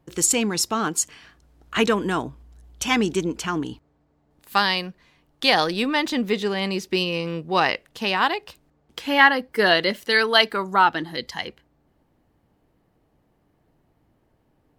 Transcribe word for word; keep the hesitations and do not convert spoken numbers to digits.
With the same response, I don't know. Tammy didn't tell me. Fine. Gail, you mentioned vigilantes being, what, chaotic? Chaotic good, if they're like a Robin Hood type.